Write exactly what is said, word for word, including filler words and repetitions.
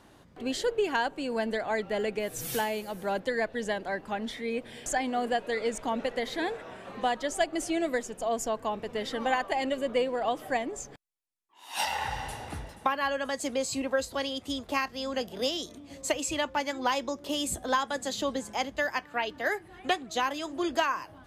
We should be happy when there are delegates flying abroad to represent our country. So I know that there is competition, but just like Miss Universe, it's also a competition. But at the end of the day, we're all friends. Panalo naman si Miss Universe twenty eighteen Kathy Unag-Ray sa isinampanyang libel case laban sa showbiz editor at writer ng Diaryong Bulgar.